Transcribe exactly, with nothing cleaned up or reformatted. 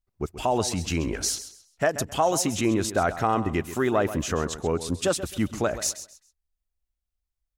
with Policy Genius. Head to policy genius dot com to get free life insurance quotes in just a few clicks.